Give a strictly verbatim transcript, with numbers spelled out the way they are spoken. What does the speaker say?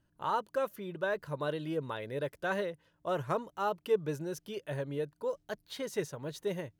आपका फ़ीडबैक हमारे लिए मायने रखता है और हम आपके बिज़नेस की अहमियत को अच्छे से समझते हैं।